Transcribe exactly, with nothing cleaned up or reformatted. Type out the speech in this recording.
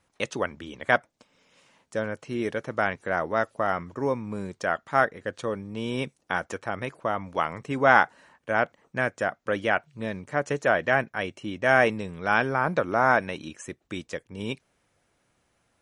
เอช วัน บี นะครับเจ้าหน้าที่รัฐบาลกล่าวว่าความร่วมมือจากภาคเอกชนนี้อาจจะทำให้ความหวังที่ว่ารัฐน่าจะประหยัดเงินค่าใช้จ่ายด้าน ไอ ที ได้หนึ่งล้านล้านดอลลาร์ในอีกสิบปีจากนี้